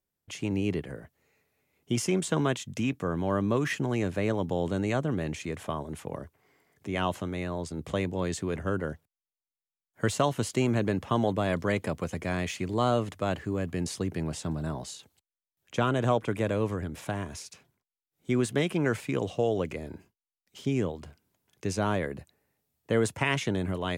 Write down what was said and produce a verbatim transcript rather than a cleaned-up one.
He needed her. He seemed so much deeper, more emotionally available than the other men she had fallen for, the alpha males and playboys who had hurt her. Her self-esteem had been pummeled by a breakup with a guy she loved but who had been sleeping with someone else. John had helped her get over him fast. He was making her feel whole again, healed, desired. There was passion in her life